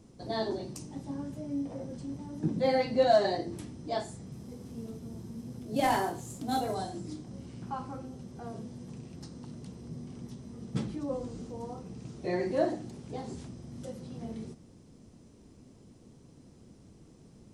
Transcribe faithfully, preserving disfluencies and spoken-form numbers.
Natalie? A thousand over two thousand. Very good. Yes? fifteen over one hundred. Yes. Another one. Um, um, two over four. Very good. Yes? fifteen over